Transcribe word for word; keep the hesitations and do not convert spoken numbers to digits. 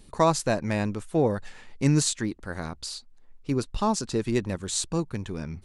crossed that man before, in the street perhaps. He was positive he had never spoken to him.